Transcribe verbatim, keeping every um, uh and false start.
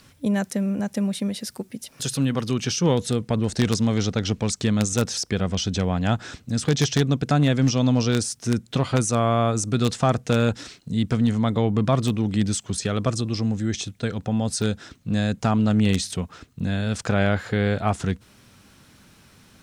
I na tym, na tym musimy się skupić. Coś, co mnie bardzo ucieszyło, co padło w tej rozmowie, że także polski M S Z wspiera wasze działania. Słuchajcie, jeszcze jedno pytanie. Ja wiem, że ono może jest trochę za zbyt otwarte i pewnie wymagałoby bardzo długiej dyskusji, ale bardzo dużo mówiłyście tutaj o pomocy tam na miejscu, w krajach Afryki.